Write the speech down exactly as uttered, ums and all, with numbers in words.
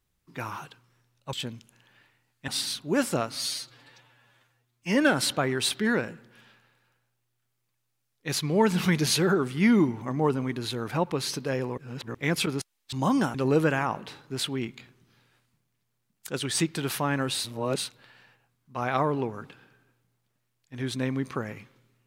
God. With us, in us by your Spirit. It's more than we deserve. You are more than we deserve. Help us today, Lord. Answer this among us to live it out this week as we seek to define ourselves by our Lord, in whose name we pray.